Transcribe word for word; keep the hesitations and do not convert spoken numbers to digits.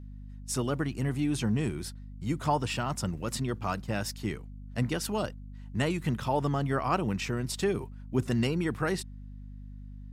Celebrity interviews or news, you call the shots on what's in your podcast queue. And guess what? Now you can call them on your auto insurance too with the Name Your Price.